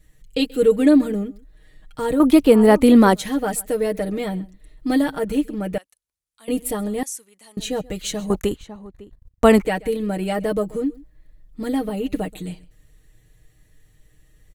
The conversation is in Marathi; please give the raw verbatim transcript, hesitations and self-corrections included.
एक रुग्ण म्हणून, आरोग्य केंद्रातील माझ्या वास्तव्यादरम्यान मला अधिक मदत आणि चांगल्या सुविधांची अपेक्षा होती, पण त्यातील मर्यादा बघून मला वाईट वाटले.